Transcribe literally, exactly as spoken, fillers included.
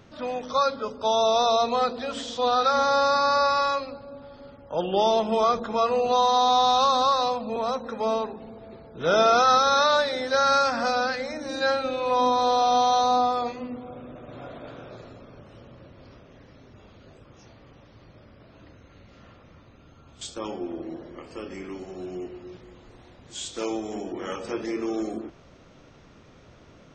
قد قامت الصلاة الله أكبر الله أكبر لا إله إلا الله. استووا اعتدلوا استووا اعتدلوا